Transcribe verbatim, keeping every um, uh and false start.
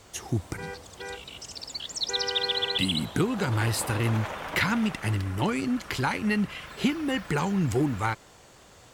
hupen. Die Bürgermeisterin kam mit einem neuen, kleinen, himmelblauen Wohnwagen